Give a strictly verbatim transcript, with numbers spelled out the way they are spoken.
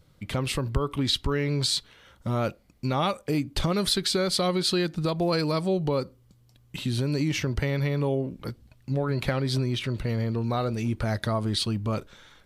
He comes from Berkeley Springs. Uh, not a ton of success, obviously, at the double A level, but he's in the Eastern Panhandle. Morgan County's in the Eastern Panhandle, not in the E PAC, obviously, but